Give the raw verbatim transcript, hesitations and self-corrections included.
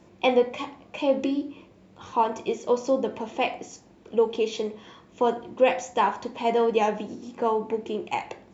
and the cabby haunt is also the perfect location for Grab staff to peddle their vehicle booking app